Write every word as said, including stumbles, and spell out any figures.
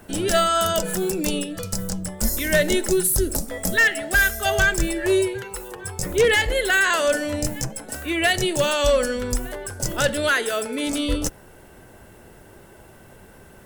Yóò fún mi ire ní gúúsù láríwá kó wá mi rí, ire nílà oòrùn, ire níwọ̀ oòrùn, ọdún ayọ̀ mi ni.